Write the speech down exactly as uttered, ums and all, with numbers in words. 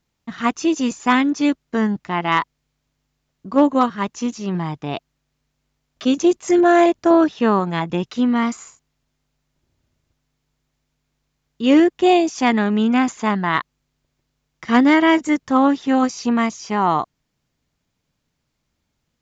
はちじさんじゅっぷんからごごはちじまで期日前投票ができます。有権者の皆様、必ず投票しましょう。